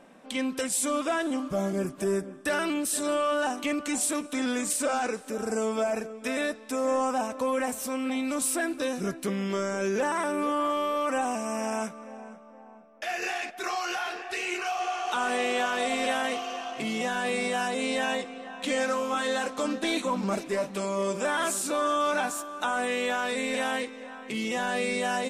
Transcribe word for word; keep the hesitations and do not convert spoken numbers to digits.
¿Quién te hizo daño para verte tan sola? ¿Quién quiso utilizarte, robarte toda? Corazón inocente, roto mala hora. Electro Latino. Ay, ay, ay, y ay, ay, ay. Quiero bailar contigo, amarte a todas horas. Ay, ay, ay, y ay, ay.